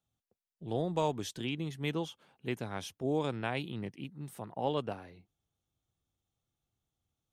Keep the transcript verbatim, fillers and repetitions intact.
Lânboubestridingsmiddels litte har spoaren nei yn it iten fan alle dei.